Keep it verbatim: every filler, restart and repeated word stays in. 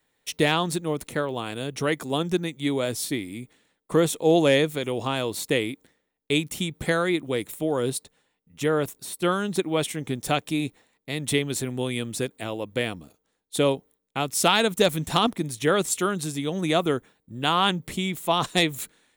Downs at North Carolina, Drake London at U S C, Chris Olave at Ohio State, A T. Perry at Wake Forest, Jareth Stearns at Western Kentucky, and Jamison Williams at Alabama. So outside of Devin Tompkins, Jareth Stearns is the only other non P five